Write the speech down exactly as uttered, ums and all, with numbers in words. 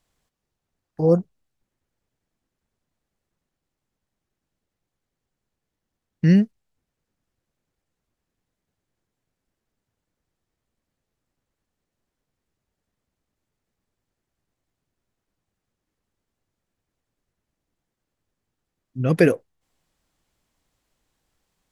Por... ¿Mm? No, pero